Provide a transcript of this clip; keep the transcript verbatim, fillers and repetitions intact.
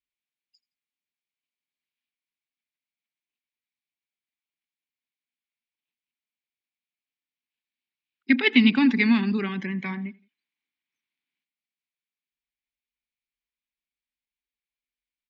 E poi tieni conto che mo non durano trenta anni.